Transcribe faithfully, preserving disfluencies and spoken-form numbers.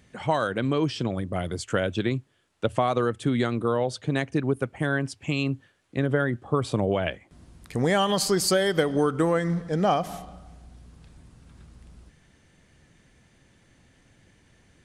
hard emotionally by this tragedy. The father of two young girls connected with the parents' pain in a very personal way. Can we honestly say that we're doing enough